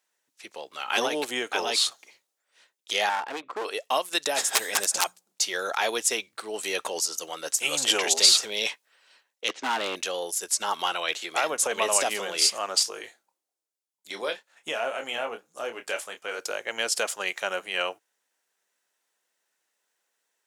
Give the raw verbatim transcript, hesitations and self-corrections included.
people know. I like vehicles. I like. Yeah, I mean, of the decks that are in this top tier, I would say Gruul Vehicles is the one that's the Angels. most interesting to me. It's not Angels. It's not Mono White Humans. I would play I mean, Mono White Humans, honestly. You would? Yeah, I mean, I would. I would definitely play that deck. I mean, that's definitely kind of you know.